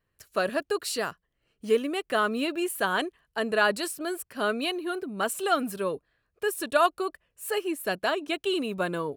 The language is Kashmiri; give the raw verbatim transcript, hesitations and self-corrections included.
فرحتک شاہ ییٚلہ مےٚ کامیٲبی سان اندراجس منٛز خامین ہنٛد مسلہٕ أنٛزروو تہٕ سٹاکک صحیح سطح یقینی بنوو۔